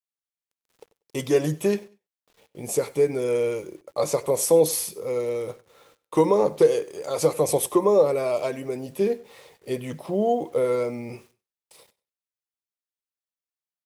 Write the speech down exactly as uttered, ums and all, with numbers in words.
égalité, une certaine, euh, un certain sens euh, commun, peut-être un certain sens commun à la, à l'humanité. Et du coup, euh,